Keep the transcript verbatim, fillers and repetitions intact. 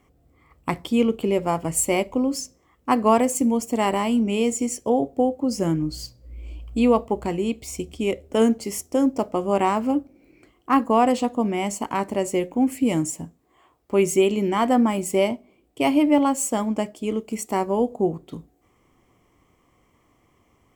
Aquilo que levava séculos, agora se mostrará em meses ou poucos anos. E o Apocalipse, que antes tanto apavorava, agora já começa a trazer confiança, pois ele nada mais é que a revelação daquilo que estava oculto.